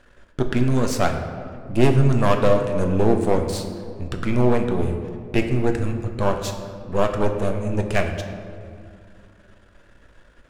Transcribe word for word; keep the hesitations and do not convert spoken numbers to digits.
Peppino aside, gave him an order in a low voice, and Peppino went away, taking with him a torch brought with them in the carriage.